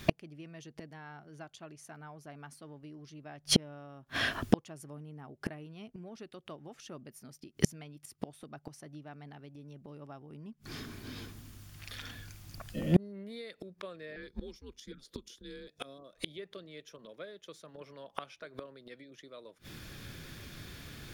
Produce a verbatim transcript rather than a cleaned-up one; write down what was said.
Keď vieme, že teda začali sa naozaj masovo využívať počas vojny na Ukrajine, môže toto vo všeobecnosti zmeniť spôsob, ako sa dívame na vedenie bojov a vojny? Nie úplne, možno čiastočne. Je to niečo nové, čo sa možno až tak veľmi nevyužívalo v